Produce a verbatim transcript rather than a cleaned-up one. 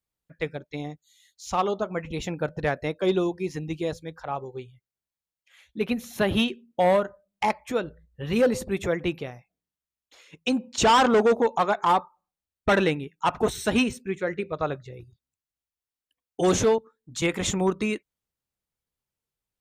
इकट्ठे करते हैं, सालों तक मेडिटेशन करते रहते हैं, कई लोगों की जिंदगी इसमें खराब हो गई है। लेकिन सही और एक्चुअल रियल स्पिरिचुअलिटी क्या है? इन चार लोगों को अगर आप पढ़ लेंगे आपको सही स्पिरिचुअलिटी पता लग जाएगी। ओशो, जय कृष्णमूर्ति,